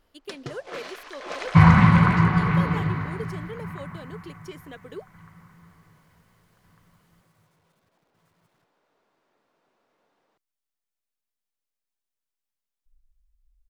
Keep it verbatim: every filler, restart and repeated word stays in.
వీకెండ్లో టెలిస్కోప్తో ఇంకా దాని మూడు చంద్రుల ఫోటోను క్లిక్ చేసినప్పుడు